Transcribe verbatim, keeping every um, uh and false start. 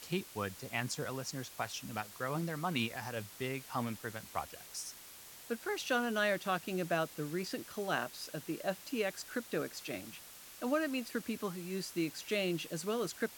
Kate Wood to answer a listener's question about growing their money ahead of big home improvement projects. But first, John and I are talking about the recent collapse at the F T X crypto exchange and what it means for people who use the exchange as well as crypto.